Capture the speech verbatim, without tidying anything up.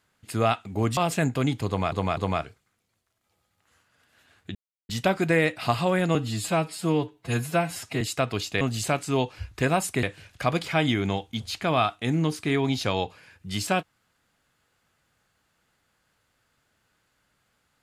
率は ごじゅっパーセント にとどまる。自宅で母親の自殺を手助けしたとして自殺を手助け歌舞伎俳優の市川猿之助容疑者を自殺